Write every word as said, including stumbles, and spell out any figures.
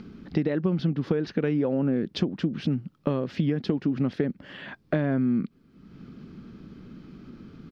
Det er et album, som du forelsker dig i årene to tusind og fire til to tusind og fem. Um,